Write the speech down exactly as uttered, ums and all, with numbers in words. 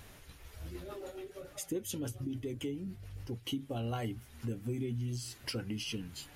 Steps must be taken to keep alive the village's traditions.